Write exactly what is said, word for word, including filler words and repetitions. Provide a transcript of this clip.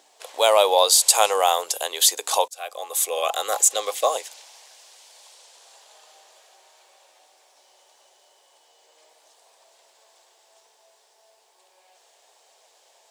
where I was, turn around, and you'll see the cog tag on the floor, and that's number five.